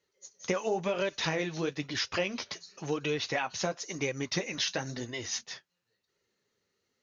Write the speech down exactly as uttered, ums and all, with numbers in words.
Der obere Teil wurde gesprengt, wodurch der Absatz in der Mitte entstanden ist.